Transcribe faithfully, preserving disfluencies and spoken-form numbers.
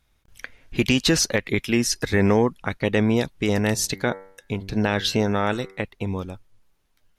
He teaches at Italy's renowned Accademia Pianistica Internazionale at Imola.